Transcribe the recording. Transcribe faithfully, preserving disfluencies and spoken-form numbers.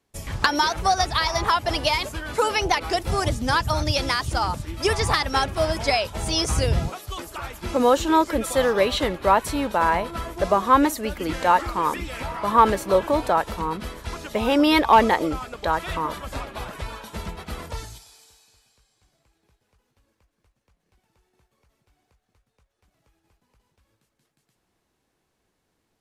A mouthful is island hopping again, proving that good food is not only in Nassau. You just had a mouthful with Jay. See you soon. Promotional consideration brought to you by the Bahamas Weekly dot com, Bahamas Local dot com, Bahamian or Nuttin dot com.